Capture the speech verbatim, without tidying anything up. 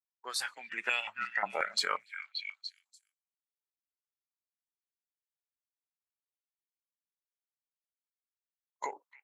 cosas complicadas me encanta demasiado. Co-